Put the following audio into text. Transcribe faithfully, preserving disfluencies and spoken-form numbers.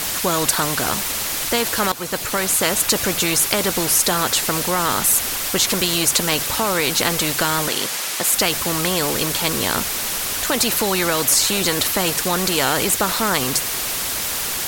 World Hunger. They've come up with a process to produce edible starch from grass, which can be used to make porridge and ugali, a staple meal in Kenya. twenty-four-year-old student Faith Wandia is behind.